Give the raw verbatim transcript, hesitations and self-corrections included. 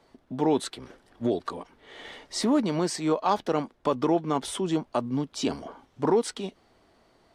Бродским, Волкова. Сегодня мы с ее автором подробно обсудим одну тему. Бродский